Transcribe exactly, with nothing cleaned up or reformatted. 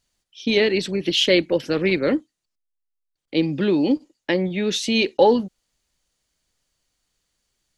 Here is with the shape of the river in blue, and you see all